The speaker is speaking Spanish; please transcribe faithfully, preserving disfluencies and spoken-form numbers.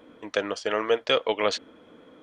internacionalmente o clasificados.